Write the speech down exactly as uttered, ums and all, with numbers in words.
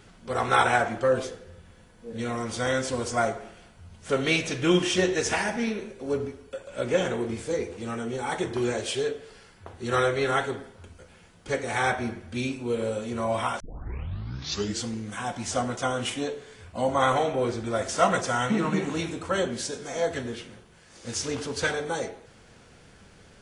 but I'm not a happy person. You know what I'm saying? So it's like, for me to do shit that's happy would be, again, it would be fake. You know what I mean? I could do that shit. You know what I mean? I could pick a happy beat with a, you know, hot, say some happy summertime shit. All my homeboys would be like, summertime? You don't even leave the crib. You sit in the air conditioner and sleep till ten at night.